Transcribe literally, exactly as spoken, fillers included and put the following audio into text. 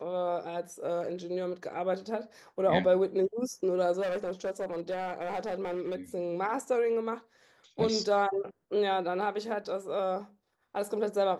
äh, als äh, Ingenieur mitgearbeitet hat. Oder auch Ja, bei Whitney Houston oder so, da war ich dann stolz drauf. Und der äh, hat halt mein Mixing Mastering gemacht. Und krass. dann, ja, dann habe ich halt das äh, alles komplett selber